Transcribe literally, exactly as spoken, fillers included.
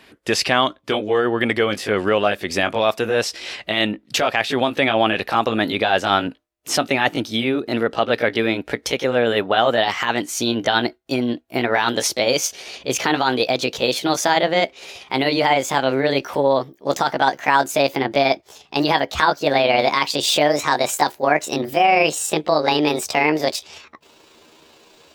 discount. Don't worry, we're going to go into a real life example after this. And Chuck, actually, one thing I wanted to compliment you guys on, something I think you and Republic are doing particularly well that I haven't seen done in and around the space is kind of on the educational side of it. I know you guys have a really cool, we'll talk about CrowdSafe in a bit, and you have a calculator that actually shows how this stuff works in very simple layman's terms, which